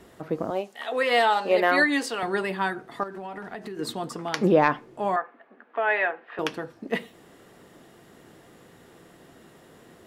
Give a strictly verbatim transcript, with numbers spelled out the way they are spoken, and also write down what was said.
frequently. Well, you if know? you're using a really hard, hard water, I do this once a month. Yeah. Or buy a filter.